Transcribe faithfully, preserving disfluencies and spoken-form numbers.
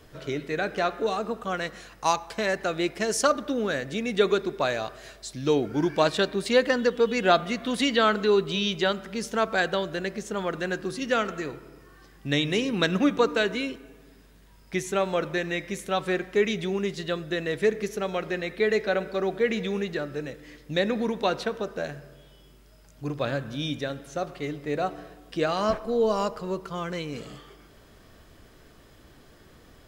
खेल तेरा क्या को आख खाना है, आखे तो वेखे सब तू है जिनी जगत उपाया। लो गुरु पातशाह तुसी ये कहते पे भी रब जी तुसी जानते हो जी जंत किस तरह पैदा होते हैं किस तरह मरते हैं तुसी जानते हो। नहीं नहीं मैनू ही पता जी किस तरह मरते ने किस तरह फिर किहड़ी जून विच जमदे ने फिर किस तरह मरते ने किहड़े कर्म करो किहड़ी जून विच जांदे ने मैनू गुरु पातशाह पता है। गुरु पातशाह जी जंत सब खेल तेरा क्या को आख वखाणे।